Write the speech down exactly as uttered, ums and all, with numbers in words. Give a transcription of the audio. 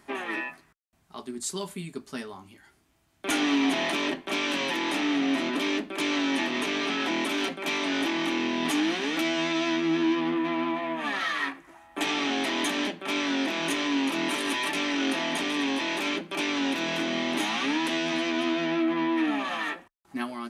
I'll do it slow for you, you can play along here.